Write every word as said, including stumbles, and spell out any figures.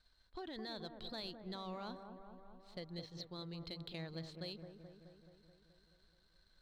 "Put another plate, Nora," said Missus Wilmington carelessly.